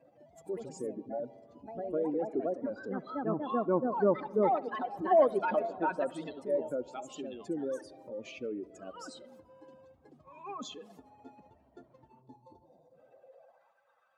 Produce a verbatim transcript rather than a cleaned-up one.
Of course I saved it, man. Playing against the Westminster. No, no, no, no, no, no. Yeah, touch. Two minutes. I'll show you taps. Oh, shit.